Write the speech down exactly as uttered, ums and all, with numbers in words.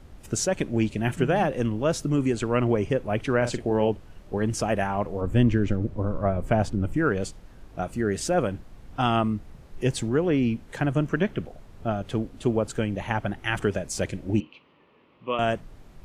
the second week, and after that, unless the movie is a runaway hit like Jurassic, Jurassic World or Inside Out or Avengers or, or uh, Fast and the Furious, uh, Furious seven, um, it's really kind of unpredictable uh, to to what's going to happen after that second week. But